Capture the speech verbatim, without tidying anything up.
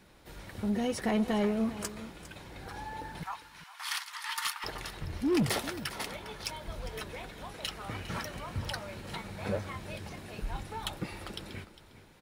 Oh guys, kain tayo. Hmm.